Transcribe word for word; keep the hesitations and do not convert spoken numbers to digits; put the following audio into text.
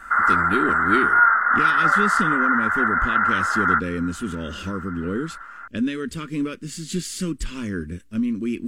Something new and weird. Yeah, I was listening to one of my favorite podcasts the other day, and this was all Harvard lawyers, and they were talking about this is just so tired. I mean, we